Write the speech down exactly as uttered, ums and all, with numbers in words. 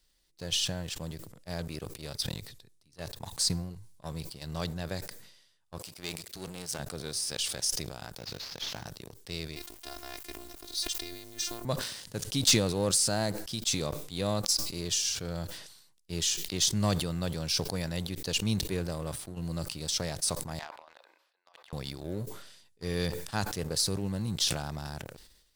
és mondjuk elbíró piac mondjuk tizet maximum, amik ilyen nagy nevek, akik végig turnézzák az összes fesztivált, az összes rádiót, tévét, utána elkerülnek az összes tévéműsorba. Tehát kicsi az ország, kicsi a piac, és, és, és nagyon-nagyon sok olyan együttes, mint például a Full Moon, aki a saját szakmájában nagyon jó, háttérbe szorul, mert nincs rá már